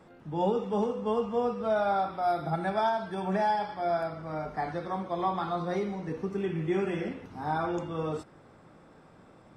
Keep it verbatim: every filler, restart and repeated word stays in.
बहुत बहुत बहुत बहुत धन्यवाद जो भाया कार्यक्रम कल मानस भाई मु देखुली वीडियो रे आ